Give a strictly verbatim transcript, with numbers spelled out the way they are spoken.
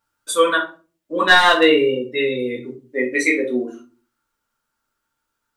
persona, una de, de, de, de, de, de tus